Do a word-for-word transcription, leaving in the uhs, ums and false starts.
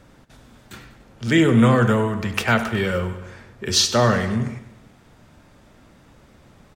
Leonardo DiCaprio is starring